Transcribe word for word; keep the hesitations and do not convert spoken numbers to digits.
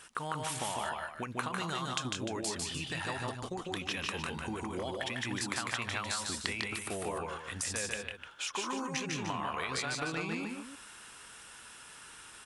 gone far. When coming on towards him, he beheld the portly gentleman who had walked into his counting-house the day before, and said, "Scrooge and Marley's, I believe?"